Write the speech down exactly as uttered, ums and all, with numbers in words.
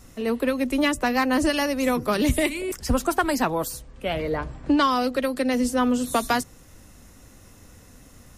Eu creo que tiña hasta ganas ela de vir ao cole. Sí. Se vos costa máis a vos que a ela? No, eu creo que necesitamos os papás